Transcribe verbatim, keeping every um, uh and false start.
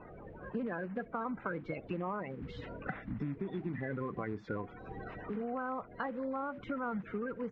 You know, the farm project in Orange. Do you think you can handle it by yourself? Well, I'd love to run through it with